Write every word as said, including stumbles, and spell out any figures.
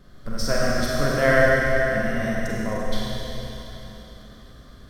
And the second, just put it there and then hit the vote.